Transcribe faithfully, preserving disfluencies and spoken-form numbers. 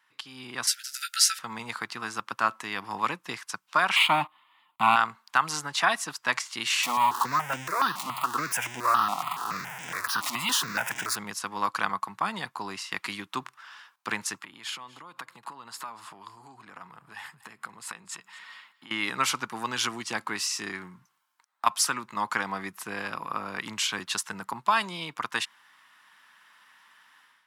які я собі тут виписав, і мені хотілося запитати і обговорити їх. Це перше. Там зазначається в тексті, що команда Android, ну, Android це ж була, як це Acquisition, да, так розумію, це була окрема компанія колись, як і YouTube, в принципі, і що Android так ніколи не став гуглерами в деякому сенсі. І, ну, що, типу, вони живуть якось абсолютно окремо від е, іншої частини компанії, про те, що